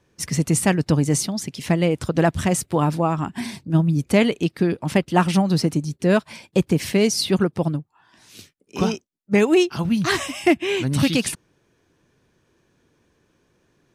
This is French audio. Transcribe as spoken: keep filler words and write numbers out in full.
Parce que c'était ça l'autorisation, c'est qu'il fallait être de la presse pour avoir un numéro Minitel et que, en fait, l'argent de cet éditeur était fait sur le porno. Quoi ? Et, ben oui. Ah oui. Truc extra.